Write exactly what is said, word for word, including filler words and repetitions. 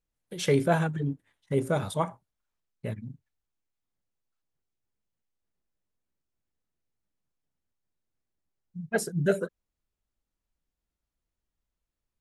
شايفاها بال... شايفاها صح يعني. بس بس